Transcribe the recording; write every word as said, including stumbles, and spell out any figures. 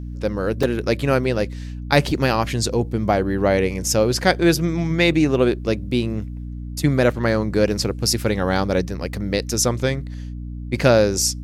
them or like, you know what I mean? Like I keep my options open by rewriting. And so it was kind of, it was maybe a little bit like being too meta for my own good and sort of pussyfooting around that I didn't like commit to something because